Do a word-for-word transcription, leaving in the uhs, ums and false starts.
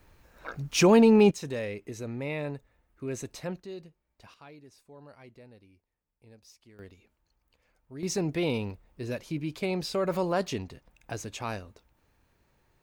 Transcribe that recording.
Joining me today is a man who has attempted to hide his former identity in obscurity. Reason being is that he became sort of a legend as a child.